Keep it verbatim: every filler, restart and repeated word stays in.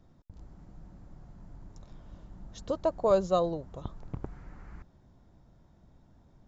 что такое залупа